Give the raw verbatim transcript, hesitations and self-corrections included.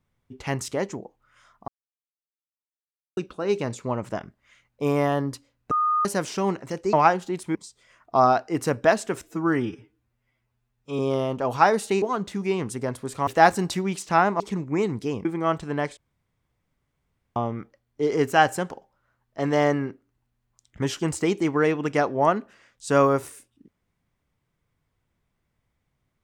Big Ten schedule. Um, we play against one of them. And the guys have shown that they Ohio State's moves. Uh, it's a best of three. And Ohio State won two games against Wisconsin. If that's in two weeks' time, they can win games. Moving on to the next. Um, it, it's that simple. And then Michigan State, they were able to get one. So if